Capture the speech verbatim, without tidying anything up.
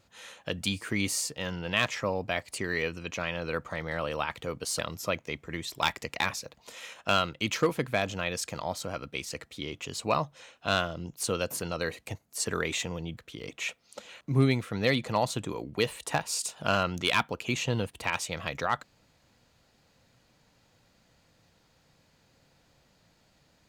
a decrease in the natural bacteria of the vagina that are primarily lactobacillus, like they produce lactic acid. Um, atrophic vaginitis can also have a basic pH as well, um, so that's another consideration when you do pH. Moving from there, you can also do a whiff test. Um, the application of potassium hydroxide